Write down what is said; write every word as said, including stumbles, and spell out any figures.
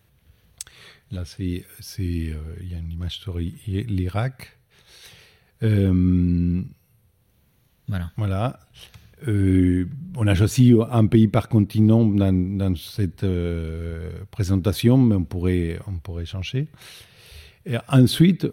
Là, c'est, c'est, euh, il y a une image sur l'Irak. Euh, voilà. Voilà. Euh, on a choisi un pays par continent dans, dans cette euh, présentation, mais on pourrait, on pourrait changer. Et ensuite,